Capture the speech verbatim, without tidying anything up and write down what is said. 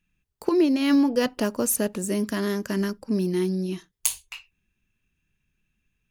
Kumi n'emu gattako ssatu zenkanankana kkumi na nnya.